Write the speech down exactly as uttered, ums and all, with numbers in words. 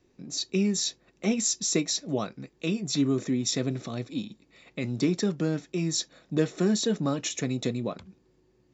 is S six one eight zero three seven five E and date of birth is the first of March twenty twenty-one.